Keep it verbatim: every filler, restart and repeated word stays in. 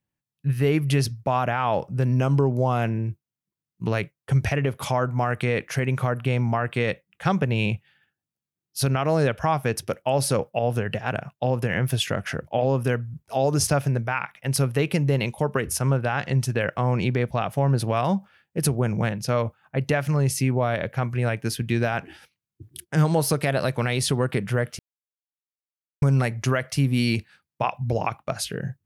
they've just bought out the number one like competitive card market, trading card game market company. So not only their profits, but also all of their data, all of their infrastructure, all of their, all the stuff in the back. And so if they can then incorporate some of that into their own eBay platform as well, it's a win-win. So I definitely see why a company like this would do that. I almost look at it like when I used to work at DirecTV, when like DirecTV bought Blockbuster.